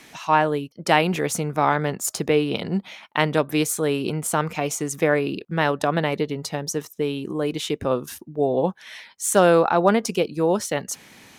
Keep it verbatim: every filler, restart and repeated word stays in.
highly dangerous environments to be in, and obviously in some cases very male-dominated in terms of the leadership of war. So I wanted to get your sense.